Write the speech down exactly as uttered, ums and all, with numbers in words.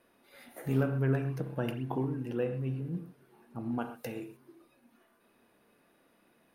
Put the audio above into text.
நிலம்விளைந்த பைங்கூழ் நிலைமையும் நம்மட்டே.